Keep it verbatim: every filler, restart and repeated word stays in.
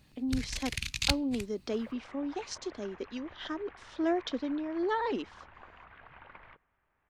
And you said only the day before yesterday that you hadn't flirted in your life.